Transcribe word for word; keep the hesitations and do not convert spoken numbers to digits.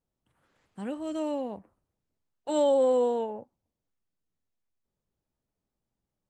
なるほど。おー。